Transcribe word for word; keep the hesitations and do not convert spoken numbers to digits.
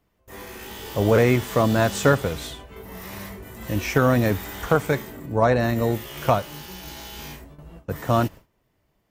away from that surface, ensuring a perfect right-angled cut that con